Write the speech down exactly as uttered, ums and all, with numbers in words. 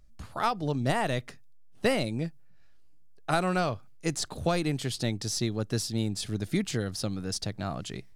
problematic thing. I don't know. It's quite interesting to see what this means for the future of some of this technology.